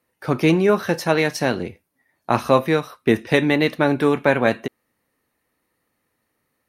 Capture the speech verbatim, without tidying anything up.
Coginiwch y tagliatelle, a chofiwch bydd pum munud mewn dŵr berwedig.